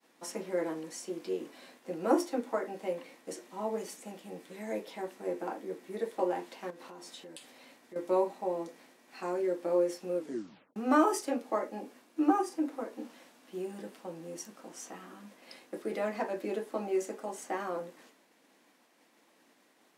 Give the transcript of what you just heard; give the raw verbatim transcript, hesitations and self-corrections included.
also hear it on the C D. The most important thing is always thinking very carefully about your beautiful left hand posture, your bow hold, how your bow is moving. Most important, most important, beautiful musical sound. If we don't have a beautiful musical sound,